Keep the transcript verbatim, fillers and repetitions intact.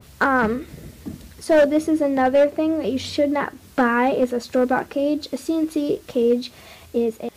Um, so this is another thing that you should not buy is a store-bought cage. A C N C cage is a